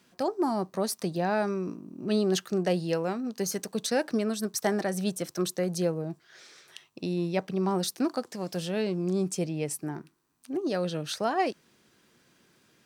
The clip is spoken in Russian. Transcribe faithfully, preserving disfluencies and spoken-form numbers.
Потом, а, просто я м, мне немножко надоело. Ну, то есть я такой человек, мне нужно постоянно развитие в том, что я делаю. И я понимала, что ну как-то вот уже неинтересно. Ну, я уже ушла.